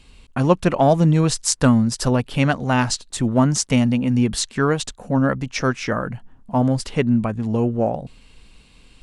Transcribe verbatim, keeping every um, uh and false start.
I looked at all the newest stones till I came at last to one standing in the obscurest corner of the churchyard, almost hidden by the low wall.